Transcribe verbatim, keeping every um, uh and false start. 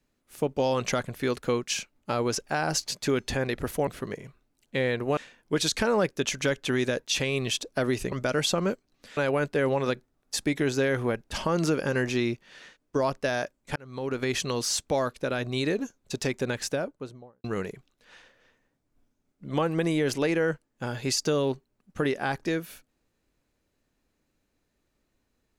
football and track and field coach, I was asked to attend a performance for me, and one, which is kind of like the trajectory that changed everything. Better Summit. When I went there, one of the speakers there who had tons of energy brought that kind of motivational spark that I needed to take the next step was Martin Rooney. Many years later, uh, he's still pretty active